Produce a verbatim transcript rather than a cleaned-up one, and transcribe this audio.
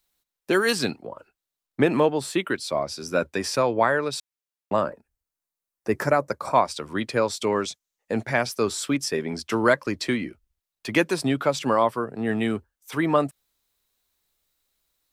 There isn't one. Mint Mobile's secret sauce is that they sell wireless online. They cut out the cost of retail stores and pass those sweet savings directly to you. To get this new customer offer and your new three-month